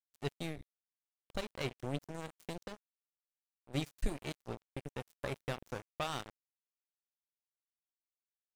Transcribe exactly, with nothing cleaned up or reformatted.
if you place a joint in the center, these two edge loops, because they're spaced out so far,